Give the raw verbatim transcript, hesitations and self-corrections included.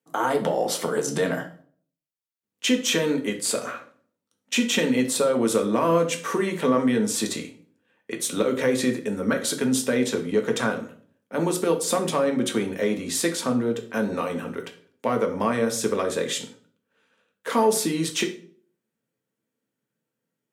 eyeballs for his dinner. Chichen Itza. Chichen Itza was a large pre-Columbian city. It's located in the Mexican state of Yucatan and was built sometime between A D six hundred and nine hundred by the Maya civilization. Carl sees Chi-